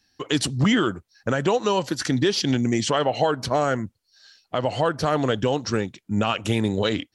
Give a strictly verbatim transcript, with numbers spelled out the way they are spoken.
it's weird. And I don't know if it's conditioned into me. So I have a hard time. I have a hard time when I don't drink, not gaining weight.